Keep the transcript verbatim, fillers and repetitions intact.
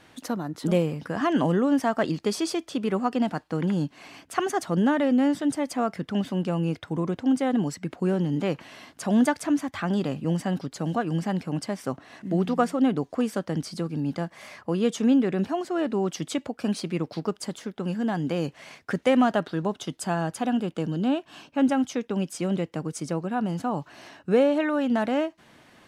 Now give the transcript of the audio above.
그렇죠, 많죠. 네, 그 한 언론사가 일대 씨씨티비를 확인해 봤더니 참사 전날에는 순찰차와 교통순경이 도로를 통제하는 모습이 보였는데 정작 참사 당일에 용산구청과 용산경찰서 모두가 손을 놓고 있었다는 지적입니다. 어, 이에 주민들은 평소에도 주치폭행 시비로 구급차 출동이 흔한데 그때마다 불법 주차 차량들 때문에 현장 출동이 지연됐다고 지적을 하면서 왜 헬로윈 날에